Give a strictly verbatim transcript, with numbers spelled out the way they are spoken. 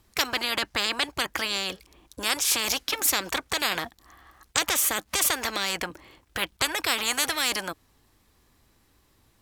കമ്പനിയുടെ പേയ്മെന്റ് പ്രക്രിയയിൽ ഞാൻ ശരിക്കും സംതൃപ്തനാണ്. അത് സത്യസന്ധമായതും പെട്ടെന്ന് കഴിയുന്നതുമായിരുന്നു.